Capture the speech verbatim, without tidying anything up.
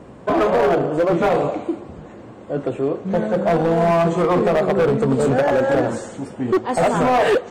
زمان انت شو؟ الله شعور ترى خطير انت متزوج على الكلام. اسمع